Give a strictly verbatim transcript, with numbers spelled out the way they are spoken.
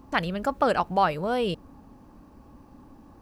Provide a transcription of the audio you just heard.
สถานีมันก็เปิดออกบ่อยเว้ย